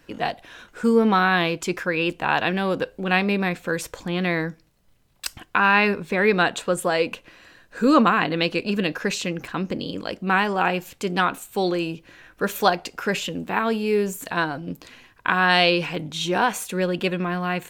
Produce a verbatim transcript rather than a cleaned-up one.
that who am I to create that? I know that when I made my first planner, I very much was like, who am I to make it even a Christian company? Like, my life did not fully reflect Christian values. Um, I had just really given my life